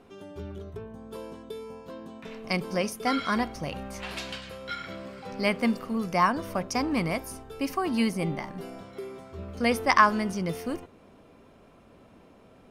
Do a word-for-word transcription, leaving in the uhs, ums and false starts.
and place them on a plate. Let them cool down for ten minutes before using them. Place the almonds in a food